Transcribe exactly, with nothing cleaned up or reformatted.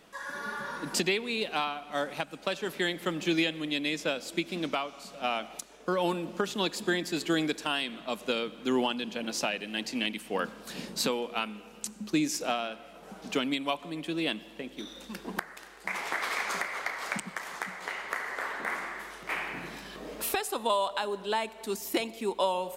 Today we uh, are, have the pleasure of hearing from Julia Munyaneza speaking about uh, her own personal experiences during the time of the, the Rwandan genocide in nineteen ninety-four. So um, please uh, join me in welcoming Julienne. Thank you. First of all, I would like to thank you all